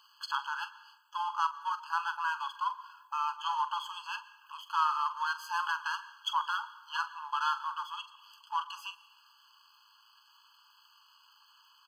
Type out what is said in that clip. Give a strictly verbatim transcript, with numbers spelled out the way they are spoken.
Start हो रहा है। तो आपको ध्यान रखना है दोस्तों, जो ऑटो स्विच है उसका ऑयल सेम रहता है, छोटा या बड़ा ऑटो स्विच, और किसी